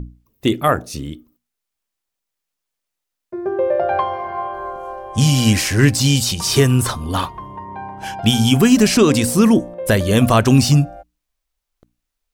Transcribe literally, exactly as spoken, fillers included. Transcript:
第二集。一时激起千层浪，李威的设计思路在研发中心